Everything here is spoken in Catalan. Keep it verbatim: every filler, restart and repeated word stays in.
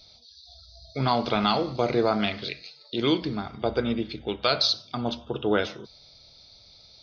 Una altra nau va arribar a Mèxic i l'última va tenir dificultats amb els portuguesos.